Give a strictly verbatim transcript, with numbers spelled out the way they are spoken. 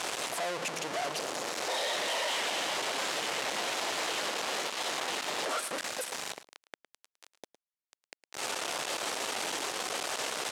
Qual é o tipo de dado?